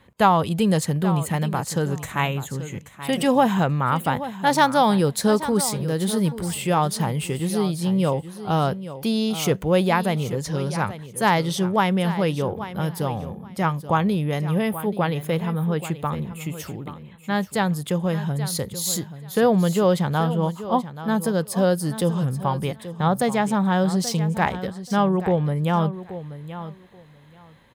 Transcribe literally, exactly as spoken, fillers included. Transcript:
到一定的程度你才能把车子开出去，所以就会很麻烦。那像这种有车库型的，就是你不需要铲雪，就是已经有呃第一雪不会压在你的车上，再来就是外面会有那种这样管理员，你会付管理费，他们会去帮你去处理，那这样子就会很省事。所以我们就有想到说哦，那这个车子就很方便，然后再加上它又是新盖的，那如果我们要